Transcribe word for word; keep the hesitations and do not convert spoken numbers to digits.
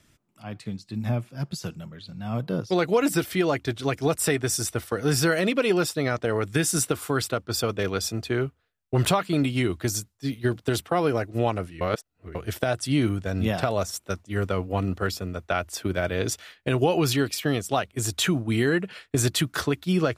iTunes didn't have episode numbers, and now it does. Well, like, what does it feel like to, like, let's say this is the first, is there anybody listening out there where this is the first episode they listen to? Well, I'm talking to you, because you're, there's probably like one of you. If that's you, then yeah. tell us that you're the one person that that's who that is. And what was your experience like? Is it too weird? Is it too clicky? Like,